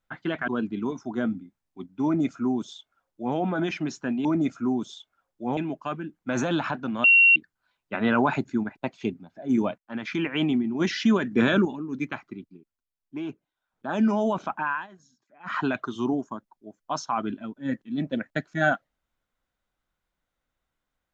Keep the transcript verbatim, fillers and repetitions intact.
احكي لك عن والدي اللي وقفوا جنبي وادوني فلوس، وهم مش مستنيوني فلوس، وهم مقابل ما زال لحد النهارده. يعني لو واحد فيهم محتاج خدمه في اي وقت، انا اشيل عيني من وشي واديها له واقول له دي تحت رجليك. ليه؟ لانه هو في اعز في احلك ظروفك وفي اصعب الاوقات اللي انت محتاج فيها